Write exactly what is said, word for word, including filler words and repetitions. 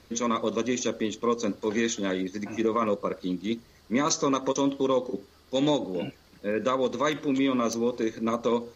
ograniczona o dwadzieścia pięć procent powierzchnia i zlikwidowano parkingi. Miasto na początku roku pomogło, dało dwa i pół miliona złotych na to,